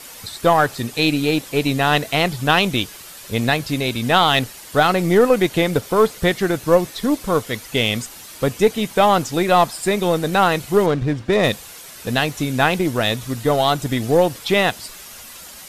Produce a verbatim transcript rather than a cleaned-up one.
starts in eighty-eight, eighty-nine, and ninety. In nineteen eighty-nine, Browning nearly became the first pitcher to throw two perfect games, but Dickie Thon's leadoff single in the ninth ruined his bid. The nineteen ninety Reds would go on to be world champs.